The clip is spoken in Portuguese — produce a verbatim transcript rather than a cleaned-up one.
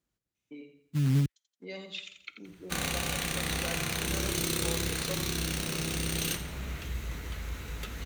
E Uhum. e a gente implementar bastante quantidade de